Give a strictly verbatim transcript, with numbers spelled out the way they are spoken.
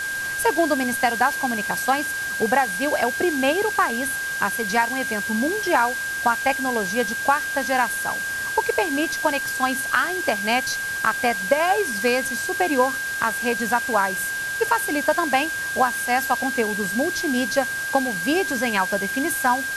Segundo o Ministério das Comunicações, o Brasil é o primeiro país a sediar um evento mundial com a tecnologia de quarta geração, o que permite conexões à internet até dez vezes superior às redes atuais e facilita também o acesso a conteúdos multimídia, como vídeos em alta definição,